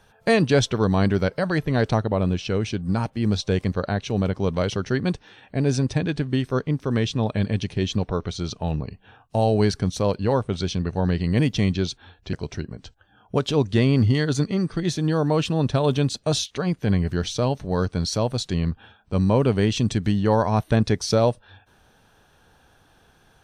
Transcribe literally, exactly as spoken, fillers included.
And just a reminder that everything I talk about on this show should not be mistaken for actual medical advice or treatment and is intended to be for informational and educational purposes only. Always consult your physician before making any changes to medical treatment. What you'll gain here is an increase in your emotional intelligence, a strengthening of your self-worth and self-esteem, the motivation to be your authentic self,